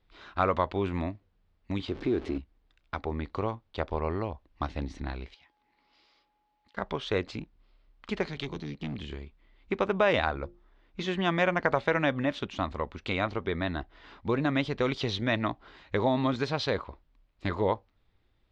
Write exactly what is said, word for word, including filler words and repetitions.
Αλλά ο παππούς μου μου είχε πει ότι από μικρό και από ρολό μαθαίνεις την αλήθεια. Κάπως έτσι κοίταξα και εγώ τη δική μου τη ζωή. Είπα δεν πάει άλλο. Ίσως μια μέρα να καταφέρω να εμπνεύσω τους ανθρώπους και οι άνθρωποι εμένα. Μπορεί να με έχετε όλοι χεσμένο, εγώ όμως δεν σας έχω. Εγώ